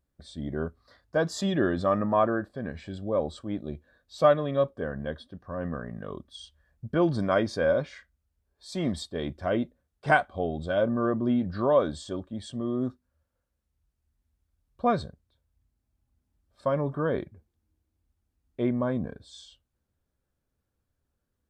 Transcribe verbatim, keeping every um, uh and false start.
Cedar. That cedar is on the moderate finish as well, sweetly, sidling up there next to primary notes. Builds a nice ash. Seams stay tight. Cap holds admirably. Draws silky smooth. Pleasant. Final grade. A minus.